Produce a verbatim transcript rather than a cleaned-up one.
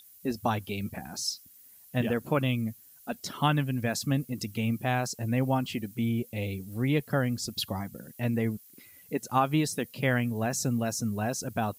is buy Game Pass. And yeah. they're putting a ton of investment into Game Pass, and they want you to be a reoccurring subscriber. And they, it's obvious they're caring less and less and less about